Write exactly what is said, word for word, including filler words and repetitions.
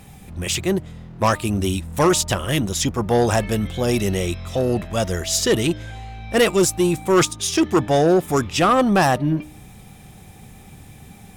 Michigan, marking the first time the Super Bowl had been played in a cold-weather city, and it was the first Super Bowl for John Madden